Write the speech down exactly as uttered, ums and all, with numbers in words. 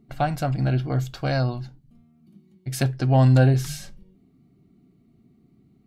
find something that is worth twelve. Except the one that is